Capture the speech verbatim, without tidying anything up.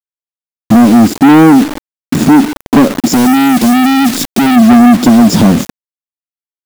There is no food court selling Tandoori Chicken behind Charles' house.